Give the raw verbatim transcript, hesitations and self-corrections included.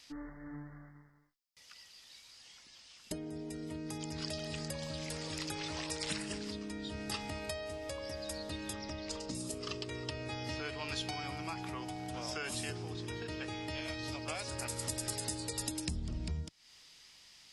Third one this morning on the mackerel. Oh. thirtieth, fortieth, fiftieth. Yeah, it's not bad.